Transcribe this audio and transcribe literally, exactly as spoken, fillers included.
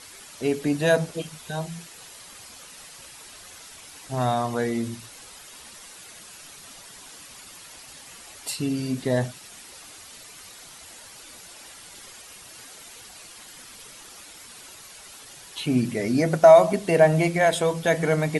APJ Abdul Kalam. हाँ भाई। ठीक है। ठीक है, ये बताओ कि तिरंगे के अशोक चक्र में